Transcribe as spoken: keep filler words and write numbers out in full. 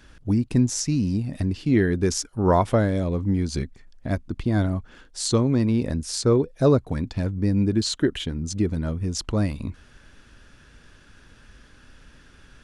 We can see and hear this Raphael of music at the piano. So many and so eloquent have been the descriptions given of his playing.